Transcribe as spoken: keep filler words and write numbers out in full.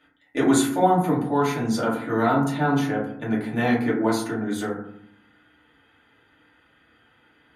It was formed from portions of Huron Township in the Connecticut Western Reserve.